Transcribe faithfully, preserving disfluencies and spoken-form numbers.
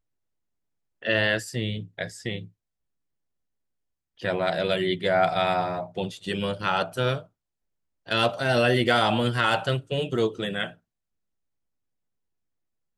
É sim, é sim. Que ela, ela liga a ponte de Manhattan. Ela, ela liga a Manhattan com o Brooklyn, né?